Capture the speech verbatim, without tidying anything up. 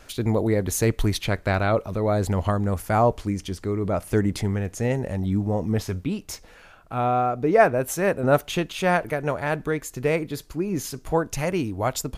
In what we have to say, please check that out. Otherwise, no harm, no foul. Please just go to about thirty-two minutes in and you won't miss a beat. Uh, but yeah, that's it. Enough chit chat. Got no ad breaks today. Just please support Teddy. Watch the